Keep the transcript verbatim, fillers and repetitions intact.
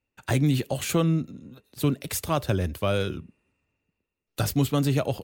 eigentlich auch schon so ein Extratalent, weil das muss man sich ja auch